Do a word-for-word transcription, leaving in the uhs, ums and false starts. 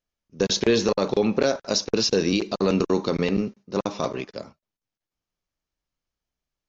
Després de la compra es procedí a l'enderrocament de la fàbrica.